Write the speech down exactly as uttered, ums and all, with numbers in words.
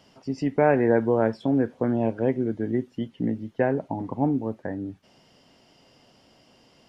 Il participa à l'élaboration des premières règles de l'éthique médicale en Grande-Bretagne.